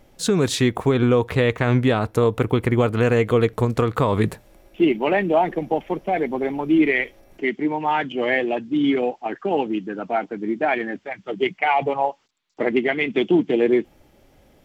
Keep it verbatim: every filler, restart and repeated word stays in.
assumerci quello che è cambiato per quel che riguarda le regole contro il Covid? Sì, volendo anche un po' forzare, potremmo dire che il primo maggio è l'addio al Covid da parte dell'Italia, nel senso che cadono praticamente tutte le restrizioni